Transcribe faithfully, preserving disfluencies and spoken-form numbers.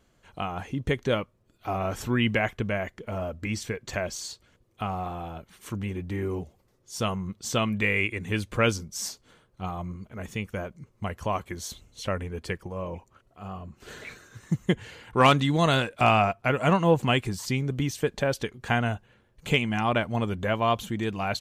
Uh, he picked up uh, three back-to-back uh, BeastFit tests uh, for me to do some someday in his presence. Um, and I think that my clock is starting to tick low. Um, Ron, do you want to, uh, I, I don't know if Mike has seen the BeastFit test. It kind of came out at one of the DevOps we did last